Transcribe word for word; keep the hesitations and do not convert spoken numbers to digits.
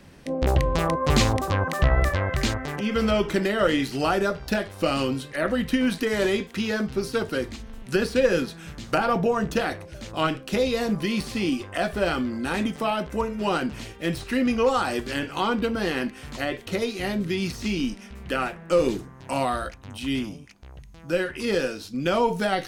Even though canaries light up tech phones every Tuesday at eight p.m. Pacific, this is Battleborn Tech on K N V C F M ninety-five point one and streaming live and on demand at K N V C dot org. There is no vaccine